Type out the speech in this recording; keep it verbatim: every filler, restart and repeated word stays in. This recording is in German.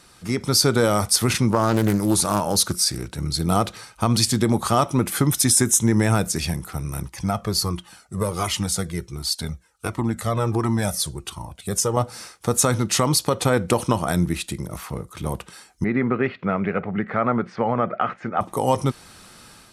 Ergebnisse der Zwischenwahlen in den U S A ausgezählt. Im Senat haben sich die Demokraten mit fünfzig Sitzen die Mehrheit sichern können. Ein knappes und überraschendes Ergebnis. Den Republikanern wurde mehr zugetraut. Jetzt aber verzeichnet Trumps Partei doch noch einen wichtigen Erfolg. Laut Medienberichten haben die Republikaner mit zweihundertachtzehn Abgeordneten